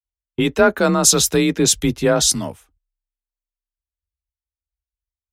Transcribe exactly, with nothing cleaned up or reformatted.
Итак, она состоит из пяти основ.